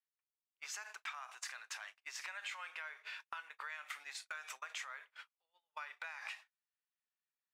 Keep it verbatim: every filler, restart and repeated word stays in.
Is that the path it's going to take? Is it going to try and go underground from this earth electrode all the way back